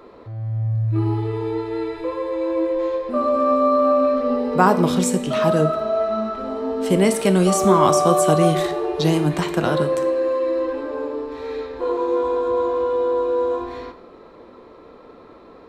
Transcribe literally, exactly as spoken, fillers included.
بعد ما خلصت الحرب في ناس كانوا يسمعوا أصوات صريخ جاية من تحت الأرض.